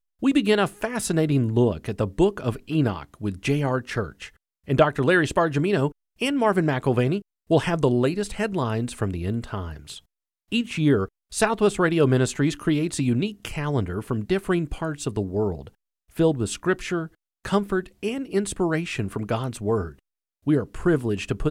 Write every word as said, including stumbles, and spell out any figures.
we begin a fascinating look at the Book of Enoch with J R Church, and Doctor Larry Spargimino and Marvin McIlvaney will have the latest headlines from the end times. Each year, Southwest Radio Ministries creates a unique calendar from differing parts of the world, filled with scripture, comfort, and inspiration from God's Word. We are privileged to put